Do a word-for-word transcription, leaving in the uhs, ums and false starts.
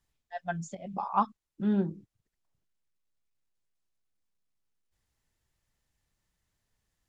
mình sẽ bỏ. Ừ.